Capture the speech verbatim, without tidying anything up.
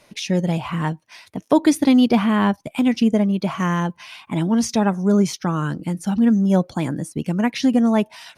make sure that I have the focus that I need to have, the energy that I need to have, and I want to start off really strong. And so I'm going to meal plan this week. I'm actually going to like